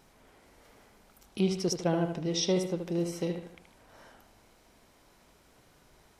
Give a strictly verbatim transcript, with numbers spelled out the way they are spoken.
Isto strana pedeset šest do pedeset sedam.